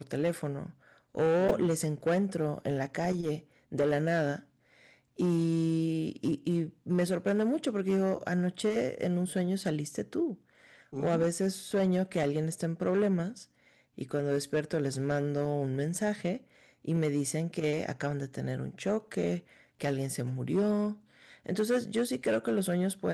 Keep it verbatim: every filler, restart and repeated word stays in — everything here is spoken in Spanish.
teléfono, o les encuentro en la calle de la nada y, y, y me sorprende mucho porque digo, anoche en un sueño saliste tú. Uh-huh. O a veces sueño que alguien está en problemas y cuando despierto les mando un mensaje y me dicen que acaban de tener un choque, que alguien se murió. Entonces yo sí creo que los sueños pueden